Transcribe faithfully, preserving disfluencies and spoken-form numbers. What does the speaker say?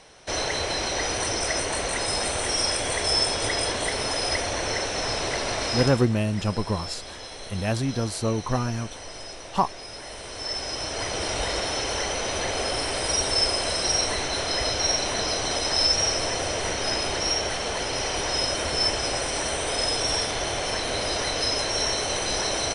Let every man jump across, and as he does so, cry out, "Ha!"